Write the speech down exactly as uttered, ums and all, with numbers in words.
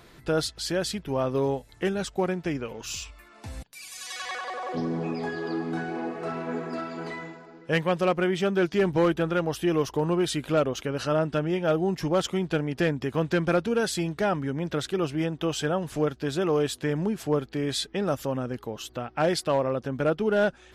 se ha situado en las cuarenta y dos. En cuanto a la previsión del tiempo, hoy tendremos cielos con nubes y claros que dejarán también algún chubasco intermitente, con temperaturas sin cambio, mientras que los vientos serán fuertes del oeste, muy fuertes en la zona de costa. A esta hora la temperatura